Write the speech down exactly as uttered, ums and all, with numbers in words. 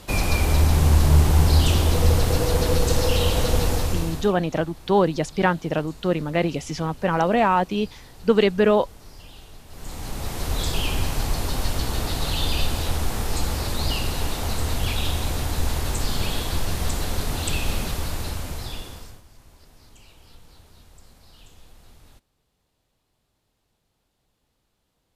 I giovani traduttori, gli aspiranti traduttori magari che si sono appena laureati, dovrebbero